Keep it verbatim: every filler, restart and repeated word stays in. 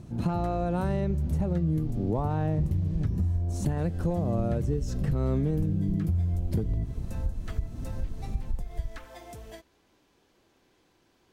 But I am telling you why Santa Claus is coming to